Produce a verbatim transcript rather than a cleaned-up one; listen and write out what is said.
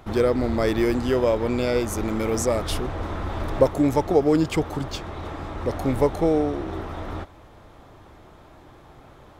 gera mu mayiri yo ngiyo babone izi nimero zacu bakumva ko babonye icyo kurya bakumva ko